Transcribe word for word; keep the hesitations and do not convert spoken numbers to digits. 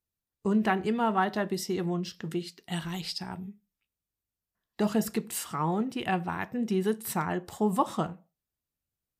und dann immer weiter, bis sie ihr Wunschgewicht erreicht haben. Doch es gibt Frauen, die erwarten diese Zahl pro Woche.